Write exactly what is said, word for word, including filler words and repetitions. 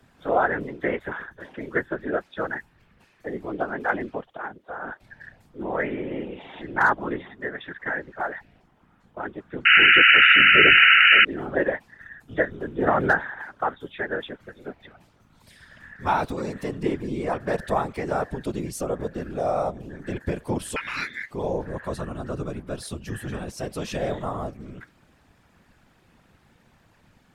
trovare un'intesa, perché in questa situazione è di fondamentale importanza. Noi, il Napoli deve cercare di fare quanti più punti possibili e di non avere, cioè, di non far succedere certe situazioni. Ma tu intendevi, Alberto, anche dal punto di vista proprio del, del percorso magico, qualcosa non è andato per il verso giusto, cioè nel senso c'è una...